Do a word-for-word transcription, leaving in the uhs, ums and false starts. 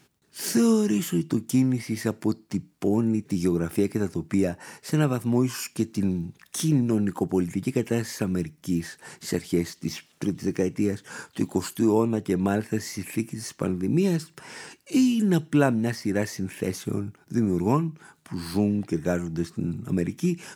Θεωρείς ότι το κίνησης αποτυπώνει τη γεωγραφία και τα τοπία σε έναν βαθμό ίσως και την κοινωνικοπολιτική κατάσταση της Αμερικής στις αρχές της τρίτης δεκαετίας του εικοστού αιώνα και μάλιστα στις συνθήκες της πανδημίας, ή είναι απλά μια σειρά συνθέσεων δημιουργών που ζουν και εργάζονται στην Αμερική